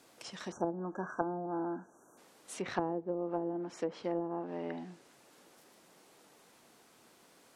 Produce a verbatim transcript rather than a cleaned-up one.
כשחשבנו ככה על השיחה הזו ועל הנושא שלה, ו...